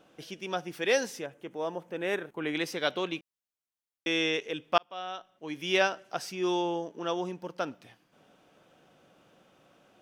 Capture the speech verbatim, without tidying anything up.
legítimas diferencias que podamos tener con la Iglesia Católica, eh, el Papa hoy día ha sido una voz importante.